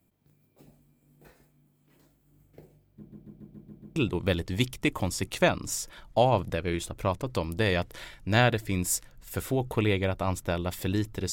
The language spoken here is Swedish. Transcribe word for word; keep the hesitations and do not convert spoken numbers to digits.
Då väldigt viktig konsekvens av det vi just har pratat om, det är att när det finns för få kollegor att anställa, för lite